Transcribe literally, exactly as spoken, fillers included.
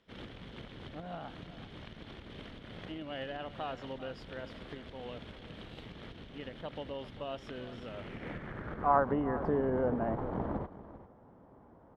Uh, anyway, that'll cause a little bit of stress for people if you get a couple of those buses, uh, R V or two, and they